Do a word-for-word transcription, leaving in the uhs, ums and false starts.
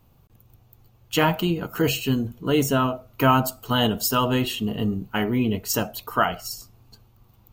Jackie, a Christian, lays out God's plan of salvation and Irene accepts Christ.